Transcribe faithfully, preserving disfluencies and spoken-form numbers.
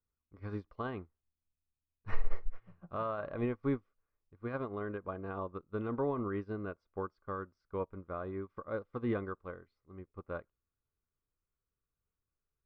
Because he's playing. uh, I mean, if we've if we haven't learned it by now, the, the number one reason that sports cards go up in value for uh, for the younger players, let me put that.